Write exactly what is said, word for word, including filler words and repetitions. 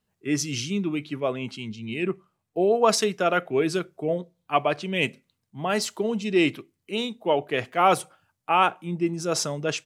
exigindo o equivalente em dinheiro, ou aceitar a coisa com abatimento, mas com direito, em qualquer caso, à indenização das